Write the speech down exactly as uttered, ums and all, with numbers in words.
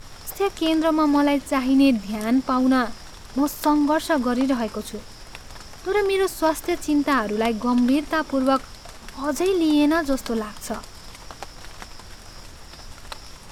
स्वास्थ्य केन्द्रमा मलाई चाहिने ध्यान पाउन म सङ्घर्ष गरिरहेको छु, तर मेरो स्वास्थ्य चिन्ताहरूलाई गम्भीरतापूर्वक अझै लिइएन जस्तो लाग्छ।